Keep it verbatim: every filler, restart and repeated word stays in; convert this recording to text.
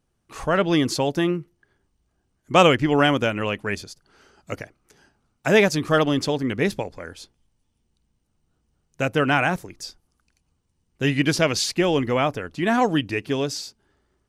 incredibly insulting. By the way, people ran with that and they're like racist. Okay. I think that's incredibly insulting to baseball players. That they're not athletes. That you can just have a skill and go out there. Do you know how ridiculous